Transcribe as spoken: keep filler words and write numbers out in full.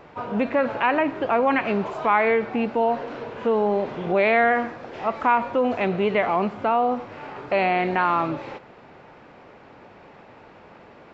because I like to, I want to inspire people to wear a costume and be their own self. And um,